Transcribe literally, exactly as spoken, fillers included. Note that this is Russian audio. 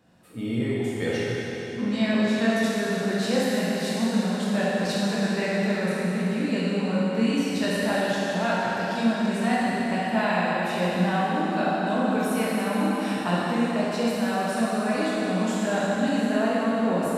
и успешность. Мне очень нравится, что ты такой честный. Почему? Потому что почему-то, когда я готовилась к интервью, я думаю, ты сейчас скажешь, да, это human design, это такая вообще наука, наука всех наук, а ты так честно обо всем говоришь, потому что мы не задавали вопрос.